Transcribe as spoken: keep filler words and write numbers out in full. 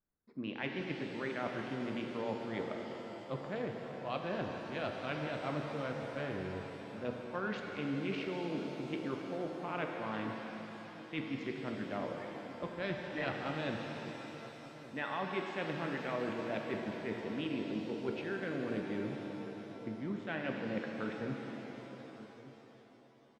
Me, I think it's a great opportunity for all three of us. Okay, well, I'm in. Yeah, sign me up. How much do I have to pay? The first initial to get your full product line, fifty-six hundred dollars. Okay, yeah, I'm in. Now, I'll get seven hundred dollars of that fifty-six immediately, but what you're going to want to do is you sign up the next person,